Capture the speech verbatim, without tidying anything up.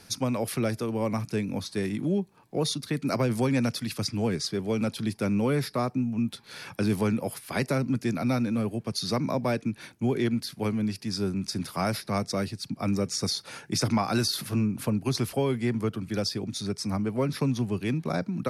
muss man auch vielleicht darüber nachdenken, aus der E U auszutreten. Aber wir wollen ja natürlich was Neues. Wir wollen natürlich dann neue Staaten und also wir wollen auch weiter mit den anderen in Europa zusammenarbeiten. Nur eben wollen wir nicht diesen Zentralstaat, sage ich jetzt im Ansatz, dass ich sag mal alles von von Brüssel vorgegeben wird und wir das hier umzusetzen haben. Wir wollen schon souverän bleiben und